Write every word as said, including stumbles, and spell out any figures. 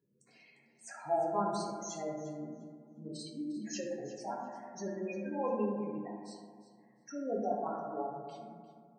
Schowam się przed nim, myśli i przykuca, żeby nie było mnie widać. Czuję zapach łąki.